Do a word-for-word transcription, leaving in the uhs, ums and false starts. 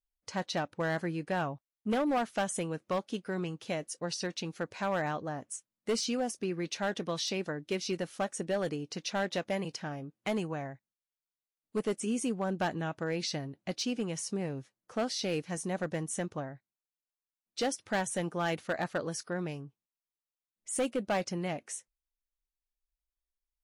touch up wherever you go. No more fussing with bulky grooming kits or searching for power outlets. This U S B rechargeable shaver gives you the flexibility to charge up anytime, anywhere. With its easy one-button operation, achieving a smooth, close shave has never been simpler. Just press and glide for effortless grooming. Say goodbye to nicks.